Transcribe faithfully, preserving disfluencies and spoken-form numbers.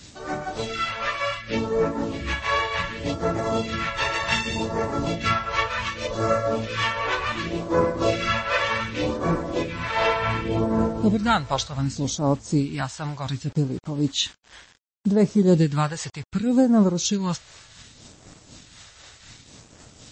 Dobar dan, poštovani slušalci, ja sam Gorica Pilipović. dve hiljade dvadeset prve navršila